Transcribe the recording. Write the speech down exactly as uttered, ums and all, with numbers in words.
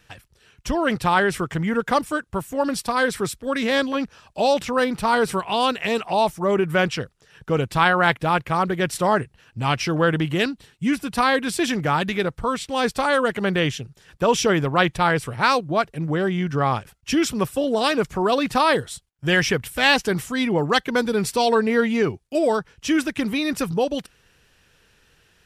Touring tires for commuter comfort, performance tires for sporty handling, all-terrain tires for on- and off-road adventure. Go to Tire Rack dot com to get started. Not sure where to begin? Use the Tire Decision Guide to get a personalized tire recommendation. They'll show you the right tires for how, what, and where you drive. Choose from the full line of Pirelli tires. They're shipped fast and free to a recommended installer near you. Or choose the convenience of mobile... T-